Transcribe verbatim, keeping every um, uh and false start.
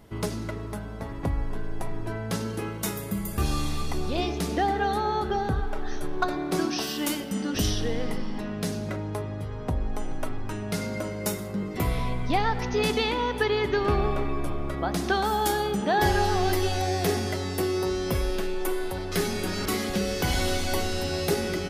Есть дорога от души к душе. Я к тебе приду по той дороге.